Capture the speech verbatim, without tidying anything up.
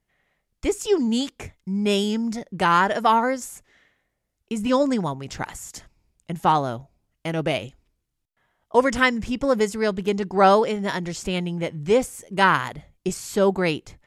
This unique named God of ours is the only one we trust and follow and obey. Over time, the people of Israel begin to grow in the understanding that this God is so great